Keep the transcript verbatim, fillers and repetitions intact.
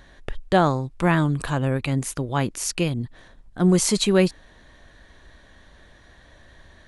dull brown colour against the white skin, and was situated